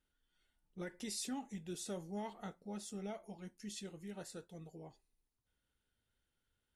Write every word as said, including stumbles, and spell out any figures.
La question est de savoir à quoi cela aurait pu servir à cet endroit.